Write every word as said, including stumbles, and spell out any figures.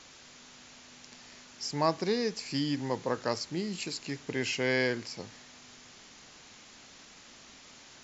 смотреть фильмы про космических пришельцев